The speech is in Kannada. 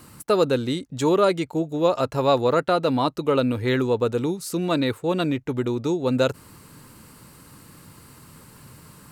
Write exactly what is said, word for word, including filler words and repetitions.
ವಾಸ್ತವದಲ್ಲಿ, ಜೋರಾಗಿ ಕೂಗುವ ಅಥವಾ ಒರಟಾದ ಮಾತುಗಳನ್ನು ಹೇಳುವ ಬದಲು ಸುಮ್ಮನೆ ಫೋನನ್ನಿಟ್ಟುಬಿಡುವುದು ಒಂದರ್ಥವುಳ್ಳ